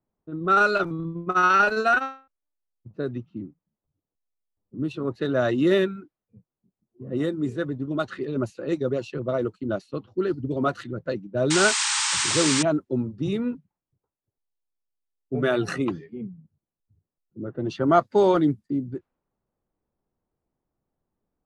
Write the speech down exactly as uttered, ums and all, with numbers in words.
למעלה מעלה צדיקים. מי שרוצה לעיין, יעיין מזה בדיבור מתחיל אל מסעי, גבי אשר ברא אלוקים לעשות כולי, בדיבור מתחיל מתי גדלנה, זהו עניין עומדים ומהלכים. זאת אומרת, הנשמה פה נמצאת